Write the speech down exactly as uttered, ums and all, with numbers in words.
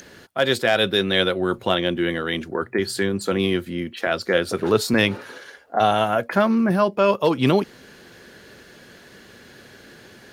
I just added in there that we're planning on doing a range workday soon. So any of you Chaz guys that are listening, uh, come help out. Oh, you know what?